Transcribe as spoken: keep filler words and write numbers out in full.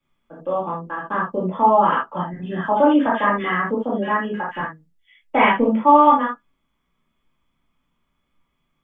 ส่วนตัวของตั๊กอะคุณพ่ออะก่อนหน้านี้เขาก็มีประกันนะทุกคนที่บ้านมีประกันแต่คุณพ่อมัก